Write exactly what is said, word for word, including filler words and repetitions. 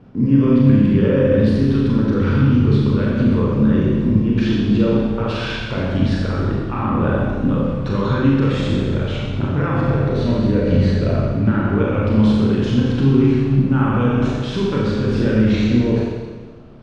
Niewątpliwie Instytut Meteorologii i Gospodarki Wodnej nie przewidział aż takiej skali, ale no, trochę litości wyrażam. Naprawdę to są zjawiska nagłe, atmosferyczne, których nawet superspecjaliści